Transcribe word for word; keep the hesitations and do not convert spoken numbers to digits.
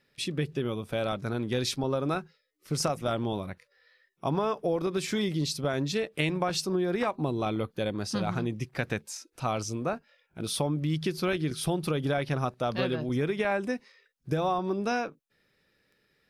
bir şey beklemiyordum Ferrari'den. Hani yarışmalarına fırsat verme olarak. Ama orada da şu ilginçti bence. En baştan uyarı yapmalılar Leclerc'e mesela. Hı hı. Hani dikkat et tarzında. Hani son bir iki tura girdik. Son tura girerken hatta böyle evet. bir uyarı geldi. Devamında